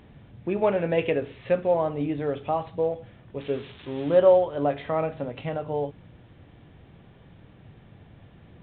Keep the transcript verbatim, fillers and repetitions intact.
We wanted to make it as simple on the user as possible with as little electronics and mechanical